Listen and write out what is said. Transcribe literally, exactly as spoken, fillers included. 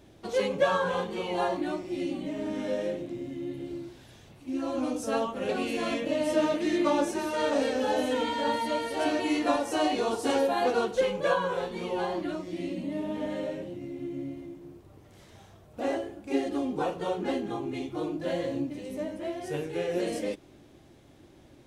Cent'anni agli occhi miei, io non saprei se viva sei, se viva sei, io sempre cent'anni agli occhi miei. Perché d'un guardo a me non mi contenti, se vedi